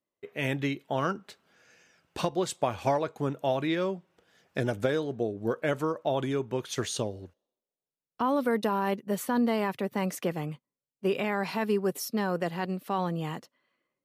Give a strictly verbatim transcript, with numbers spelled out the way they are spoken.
Andy Arndt, published by Harlequin Audio and available wherever audiobooks are sold. Oliver died the Sunday after Thanksgiving, the air heavy with snow that hadn't fallen yet.